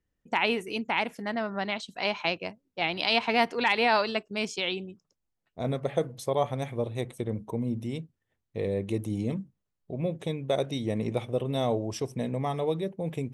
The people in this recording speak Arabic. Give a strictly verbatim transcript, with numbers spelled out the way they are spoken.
انت عايز ايه؟ انت عارف ان انا ما بمانعش في اي حاجة، يعني اي حاجة هتقول عليها هقول لك ماشي عيني. أنا بحب صراحة نحضر هيك فيلم كوميدي آه، قديم. وممكن بعديه يعني إذا حضرناه وشفنا إنه معنا وقت، ممكن